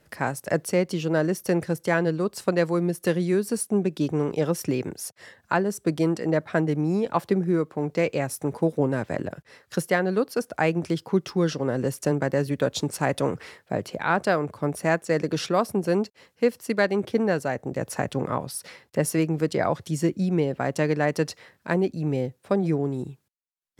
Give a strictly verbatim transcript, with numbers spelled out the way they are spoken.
Podcast erzählt die Journalistin Christiane Lutz von der wohl mysteriösesten Begegnung ihres Lebens. Alles beginnt in der Pandemie auf dem Höhepunkt der ersten Corona-Welle. Christiane Lutz ist eigentlich Kulturjournalistin bei der Süddeutschen Zeitung. Weil Theater und Konzertsäle geschlossen sind, hilft sie bei den Kinderseiten der Zeitung aus. Deswegen wird ihr auch diese E-Mail weitergeleitet, eine E-Mail von Joni.